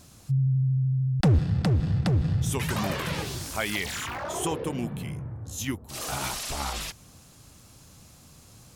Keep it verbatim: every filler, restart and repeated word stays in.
Sotomuki, Hayeshi, Sotomuki, Zyuku.